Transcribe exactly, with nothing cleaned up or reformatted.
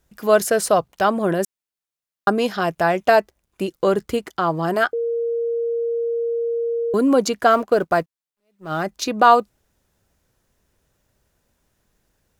एक वर्स सोंपता म्हणसर आमी हाताळटात तीं अर्थीक आव्हानां पळोवन म्हजी काम करपाची उमेद मात्शी बावता.